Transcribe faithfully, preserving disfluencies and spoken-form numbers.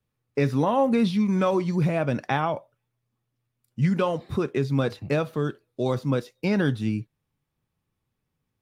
as long as you know you have an out, you don't put as much effort or as much energy